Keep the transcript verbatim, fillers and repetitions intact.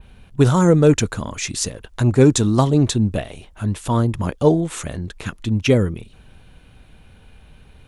"We'll hire a motor car," she said, "and go to Lullington Bay and find my old friend Captain Jeremy."